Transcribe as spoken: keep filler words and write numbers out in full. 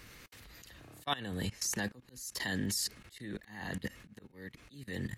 Finally, Snagglepuss tends to add the word "even"